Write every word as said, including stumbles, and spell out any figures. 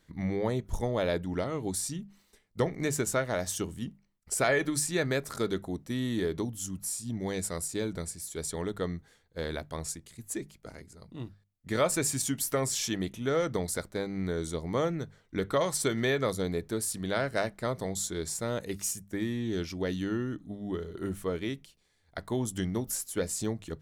moins prompt à la douleur aussi, donc nécessaire à la survie. Ça aide aussi à mettre de côté d'autres outils moins essentiels dans ces situations-là, comme euh, la pensée critique, par exemple. Mm. Grâce à ces substances chimiques-là, dont certaines hormones, le corps se met dans un état similaire à quand on se sent excité, joyeux ou euh, euphorique à cause d'une autre situation qui n'a